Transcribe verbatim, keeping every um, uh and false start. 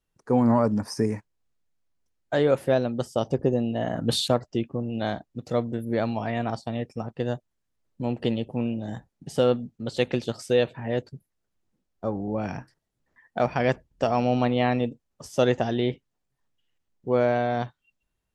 تكون عقد نفسية. ايوه فعلا، بس اعتقد ان مش شرط يكون متربي في بيئة معينة عشان يطلع كده. ممكن يكون بسبب مشاكل شخصية في حياته، او او حاجات عموما يعني أثرت عليه. و...